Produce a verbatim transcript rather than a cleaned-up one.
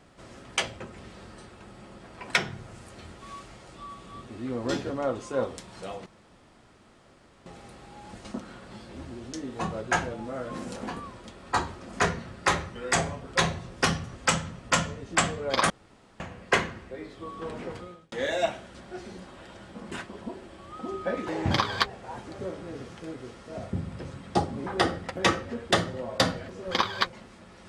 You gonna rent them out or sell them? Sell them. Me, if I just had them out. Yeah. Hey, man.